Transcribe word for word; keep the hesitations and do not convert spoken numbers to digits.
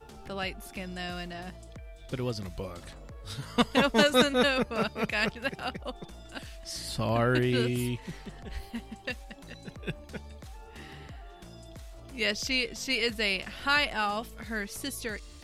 the light skin though, and uh. But it wasn't a bug. It wasn't a bug. I know. Sorry. Yeah, she she is a high elf. Her sister